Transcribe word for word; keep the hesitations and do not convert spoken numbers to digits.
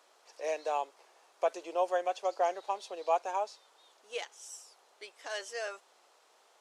And um, but did you know very much about grinder pumps when you bought the house? Yes, because of